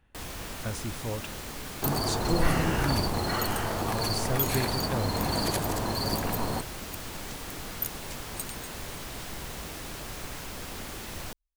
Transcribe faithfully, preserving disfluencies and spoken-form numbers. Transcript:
as he fought extraordinary evil, our celebrated elder.